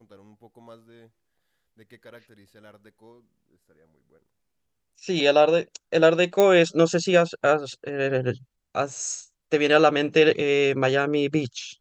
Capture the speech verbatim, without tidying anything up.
contar un poco más de, de qué caracteriza el Art Deco, estaría muy bueno. Sí, el Art, de- el Art Deco es, no sé si has, has, eh, has- te viene a la mente eh, Miami Beach.